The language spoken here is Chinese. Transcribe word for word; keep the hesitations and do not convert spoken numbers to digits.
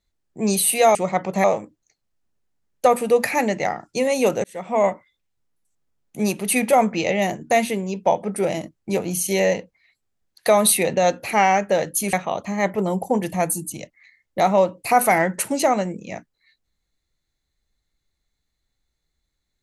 你需要说还不太到处都看着点儿，因为有的时候你不去撞别人，但是你保不准有一些刚学的，他的技术好，他还不能控制他自己，然后他反而冲向了你。